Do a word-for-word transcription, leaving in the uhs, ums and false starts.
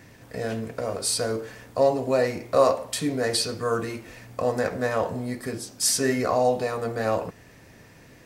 And uh, so on the way up to Mesa Verde on that mountain, you could see all down the mountain